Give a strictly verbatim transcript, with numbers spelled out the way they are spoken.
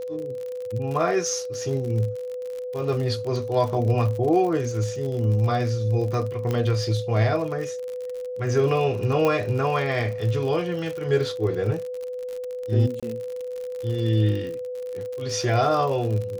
mais, assim, quando a minha esposa coloca alguma coisa, assim, mais voltado para comédia, eu assisto com ela, mas, mas eu não, não é, não é, é de longe a minha primeira escolha, né? E, Entendi. e policial,